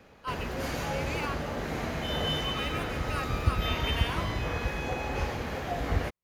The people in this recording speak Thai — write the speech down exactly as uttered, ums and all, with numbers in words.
อ่านในมุมเขาหรือยังทำไมเรื่องถึงกลายเป็นข่าวใหญ่ไปแล้ว